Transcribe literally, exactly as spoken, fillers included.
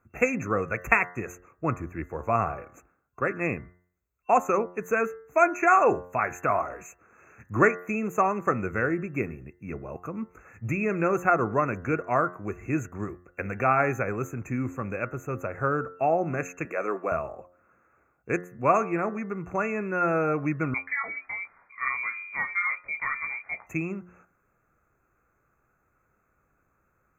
Pedro the Cactus, one two three four five. Great name. Also, it says, fun show, five stars. Great theme song from the very beginning. You're welcome. D M knows how to run a good arc with his group, and the guys I listened to from the episodes I heard all mesh together well. It's, well, you know, we've been playing, uh, we've been... Teen.